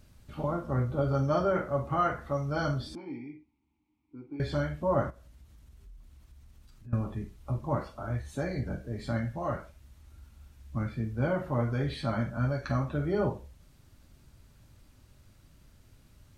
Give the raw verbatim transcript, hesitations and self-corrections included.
However, does another apart from them say that they shine forth? Devotee: of course, I say that they shine forth. Maharishi: therefore they shine on account of you.